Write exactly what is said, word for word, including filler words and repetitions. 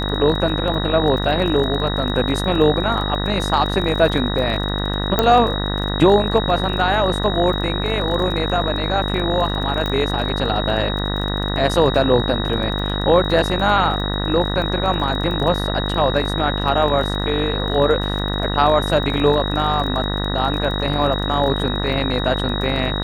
तो लोकतंत्र का मतलब होता है लोगों का तंत्र, जिसमें लोग ना अपने हिसाब से नेता चुनते हैं। मतलब जो उनको पसंद आया उसको वोट देंगे और वो नेता बनेगा, फिर वो हमारा देश आगे चलाता है। ऐसा होता है लोकतंत्र में। और जैसे ना लोकतंत्र का माध्यम बहुत अच्छा होता है, जिसमें अठारह वर्ष के और अठारह वर्ष से अधिक लोग अपना मतदान करते हैं और अपना वो चुनते हैं, नेता चुनते हैं।